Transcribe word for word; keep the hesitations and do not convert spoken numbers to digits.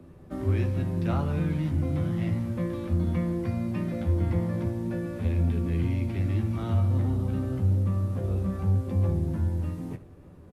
With a dollar in my hand and an aching in my heart.